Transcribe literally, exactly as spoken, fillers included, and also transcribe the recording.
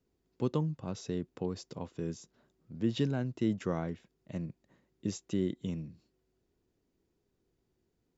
Potong Pasir Post Office Vigilante Drive and Istay Inn